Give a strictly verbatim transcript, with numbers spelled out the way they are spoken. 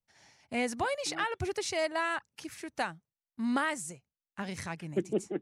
אז בואי נשאל פשוט השאלה כפשוטה. מה זה עריכה גנטית?